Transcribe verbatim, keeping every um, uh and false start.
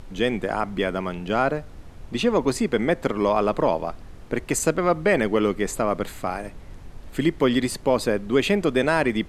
gente abbia da mangiare? Diceva così per metterlo alla prova, perché sapeva bene quello che stava per fare. Filippo gli rispose: duecento denari di